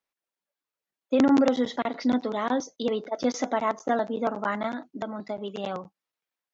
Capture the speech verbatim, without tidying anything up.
Té nombrosos parcs naturals i habitatges separats de la vida urbana de Montevideo.